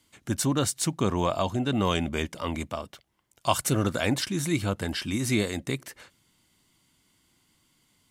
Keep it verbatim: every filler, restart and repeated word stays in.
wird so das Zuckerrohr auch in der neuen Welt angebaut. achtzehnhunderteins schließlich hat ein Schlesier entdeckt,